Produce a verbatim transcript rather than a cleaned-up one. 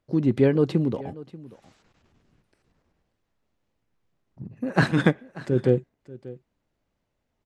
估计别人都听不懂。对对对对。